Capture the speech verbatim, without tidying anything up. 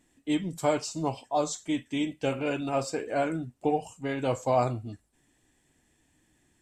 Ebenfalls noch ausgedehntere Nasse-Erlen-Bruchwälder vorhanden.